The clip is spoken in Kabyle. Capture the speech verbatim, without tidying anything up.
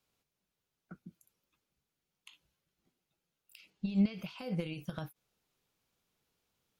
Yenna-d ḥader-it ɣef